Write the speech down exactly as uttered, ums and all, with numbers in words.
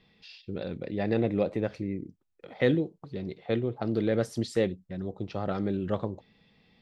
يعني انا دلوقتي دخلي حلو، يعني حلو الحمد لله، بس مش ثابت. يعني ممكن شهر اعمل رقم